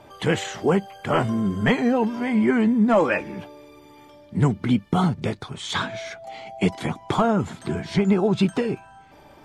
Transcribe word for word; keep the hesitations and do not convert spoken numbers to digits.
te souhaite un merveilleux Noël. N'oublie pas d'être sage et de faire preuve de générosité.